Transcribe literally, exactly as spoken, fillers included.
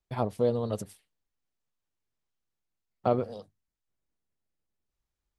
حرفيا وانا طفل. أب...